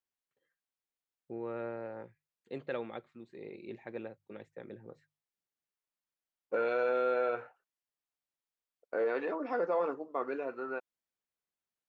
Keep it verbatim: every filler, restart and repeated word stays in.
وأنت لو معاك فلوس إيه إيه الحاجة اللي هتكون عايز تعملها مثلًا؟ آآ يعني أول حاجة طبعًا هاكون باعملها إن أنا